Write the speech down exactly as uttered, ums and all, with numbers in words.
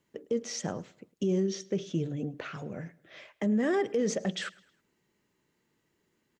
itself is the healing power. And that is a tr-